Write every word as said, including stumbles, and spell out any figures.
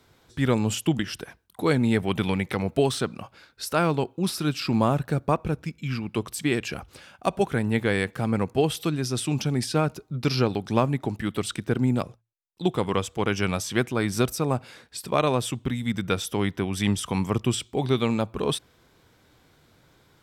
Spiralno stubište, koje nije vodilo nikamo posebno, stajalo usred šumarka paprati i žutog cvijeća, a pokraj njega je kameno postolje za sunčani sat držalo glavni kompjutorski terminal. Lukavo raspoređena svjetla i zrcala stvarala su privid da stojite u zimskom vrtu s pogledom na prostor